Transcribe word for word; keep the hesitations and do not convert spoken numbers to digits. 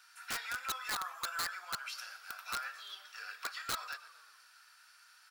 Hey, you know you're a winner and you understand that, right? Yeah, but you know that